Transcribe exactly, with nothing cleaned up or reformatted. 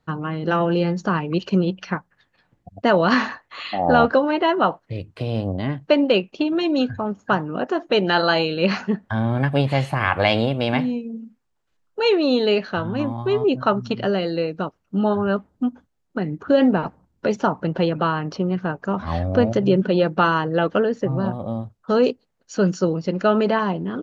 อะไรเราเรียนสายวิทย์คณิตค่ะแต่ว่า อ๋อ เราก็ไม่ได้แบบเด็กเก่งนะเป็นเด็กที่ไม่มีความฝันว่าจะเป็นอะไรเลย เออนักวิทยาศาสตร์อะไรอย่างงี้มีไหมจริงไม่มีเลยค่ะอ๋ไม่ไม่มีอความคิดอะไรเลยแบบมองแล้วเหมือนเพื่อนแบบไปสอบเป็นพยาบาลใช่ไหมคะก็เอาเพื่อนจะเรียนพยาบาลเราก็รู้สึเออสึกว่าเออเออเฮ้ยส่วนสูงฉันก็ไม่ได้นะ